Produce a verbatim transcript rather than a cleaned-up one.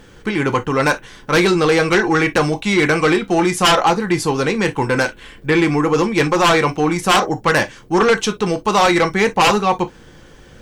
ஈடுபட்டுள்ளனர். ரயில் நிலையங்கள் உள்ளிட்ட முக்கிய இடங்களில் போலீசார் அதிரடி சோதனை மேற்கொண்டனர். டெல்லி முழுவதும் எண்பதாயிரம் போலீசார் உட்பட ஒரு லட்சத்து முப்பதாயிரம் பேர் பாதுகாப்பு